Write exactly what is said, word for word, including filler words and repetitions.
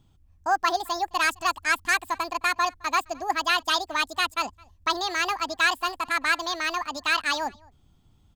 ओ पहिल संयुक्त राष्ट्रक आस्थाक स्वतंत्रता पर अगस्त दू हजार चारिक वाचिका छल, पहिने मानव अधिकार संघ तथा बाद में मानव अधिकार आयोग।